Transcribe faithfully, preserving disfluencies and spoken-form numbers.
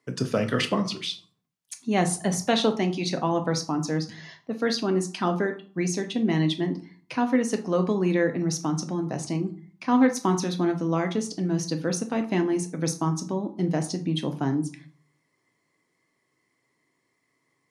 to thank our sponsors. Yes, a special thank you to all of our sponsors. The first one is Calvert Research and Management. Calvert is a global leader in responsible investing. Calvert sponsors one of the largest and most diversified families of responsible invested mutual funds.